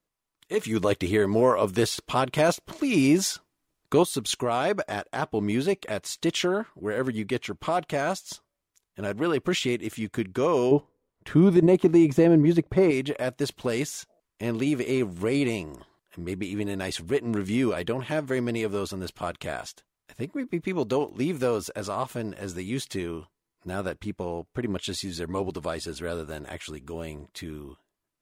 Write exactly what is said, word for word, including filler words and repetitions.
If you'd like to hear more of this podcast, please go subscribe at Apple Music, at Stitcher, wherever you get your podcasts. And I'd really appreciate if you could go to the Nakedly Examined Music page at this place and leave a rating and maybe even a nice written review. I don't have very many of those on this podcast. I think maybe people don't leave those as often as they used to now that people pretty much just use their mobile devices rather than actually going to